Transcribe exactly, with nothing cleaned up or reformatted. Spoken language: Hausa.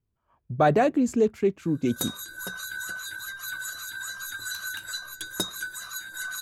Badagry Slate Trade Route yake.